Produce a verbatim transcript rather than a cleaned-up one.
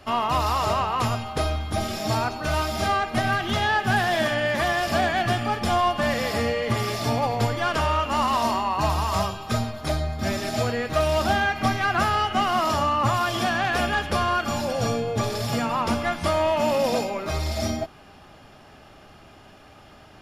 Más blanca que la nieve del puerto de Collarada, del puerto de Collarada, y eres más rubia que el sol.